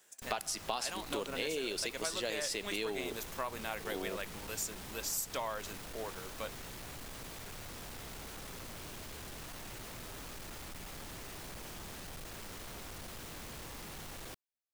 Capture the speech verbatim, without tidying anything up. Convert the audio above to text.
participasse do torneio, eu sei que você já recebeu